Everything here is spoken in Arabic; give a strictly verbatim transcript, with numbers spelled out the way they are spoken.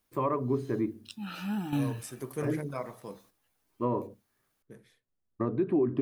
ورا الجثه دي. اه، بس الدكتور مش عايز ماشي. يعرفها له. اه. ماشي. رديت وقلت